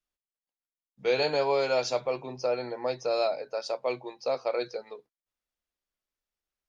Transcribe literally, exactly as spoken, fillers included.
Beren egoera zapalkuntzaren emaitza da, eta zapalkuntza jarraitzen du.